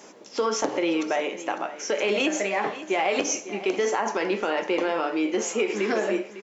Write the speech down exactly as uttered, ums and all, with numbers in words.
so Saturday we buy Starbucks. So at least, yeah, at least you can just ask money from my parent, mommy, just save little bit.